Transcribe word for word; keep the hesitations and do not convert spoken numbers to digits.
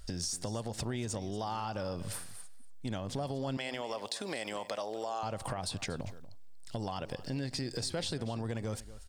is the level three is a lot of, you know, it's level one manual, level two manual, but a lot of CrossFit Journal, a lot of it. And especially the one we're going to go through